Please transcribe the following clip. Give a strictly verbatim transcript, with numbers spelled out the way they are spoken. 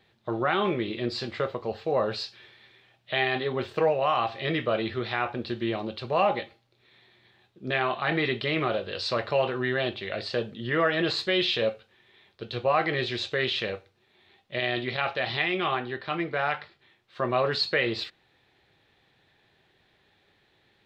around me in centrifugal force, and it would throw off anybody who happened to be on the toboggan. Now, I made a game out of this, so I called it re-entry. I said, you are in a spaceship, the toboggan is your spaceship, and you have to hang on. You're coming back from outer space.